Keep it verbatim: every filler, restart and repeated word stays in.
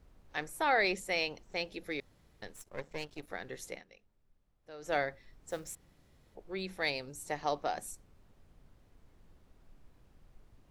I'm sorry saying thank you for your comments or thank you for understanding. Those are some reframes to help us.